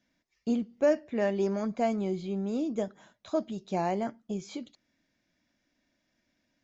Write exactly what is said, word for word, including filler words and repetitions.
Il peuple les montagnes humides tropicales et subtropicales.